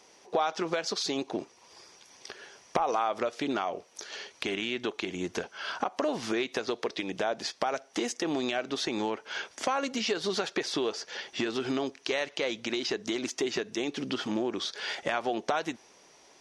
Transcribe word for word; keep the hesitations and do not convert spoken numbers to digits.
quatro, verso cinco. Palavra final. Querido ou querida, aproveite as oportunidades para testemunhar do Senhor. Fale de Jesus às pessoas. Jesus não quer que a igreja dele esteja dentro dos muros. É a vontade